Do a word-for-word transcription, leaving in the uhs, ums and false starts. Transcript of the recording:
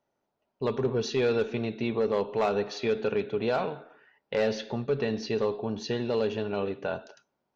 L'aprovació definitiva del Pla d'Acció Territorial és competència del Consell de la Generalitat.